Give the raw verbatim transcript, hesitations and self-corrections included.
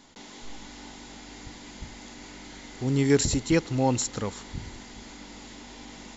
университет монстров